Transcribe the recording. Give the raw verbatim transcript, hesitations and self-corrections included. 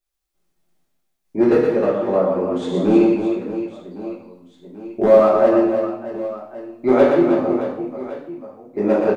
يذكر أخوان المسلمين وأن يعلمهم بما